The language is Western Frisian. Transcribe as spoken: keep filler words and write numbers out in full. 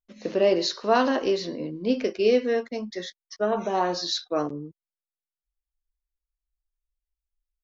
De brede skoalle is in unike gearwurking tusken twa basisskoallen.